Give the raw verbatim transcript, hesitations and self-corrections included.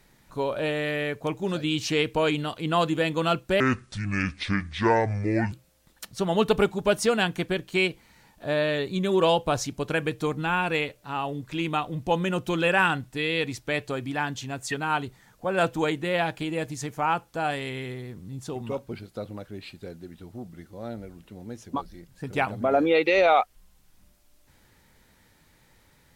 Eh, qualcuno dice poi no, i nodi vengono al pettine, c'è già molto, insomma molta preoccupazione, anche perché eh, in Europa si potrebbe tornare a un clima un po' meno tollerante rispetto ai bilanci nazionali. Qual è la tua idea? Che idea ti sei fatta? E, insomma... Purtroppo c'è stata una crescita del debito pubblico eh, nell'ultimo mese. Ma, così. Sentiamo. Ma la mia idea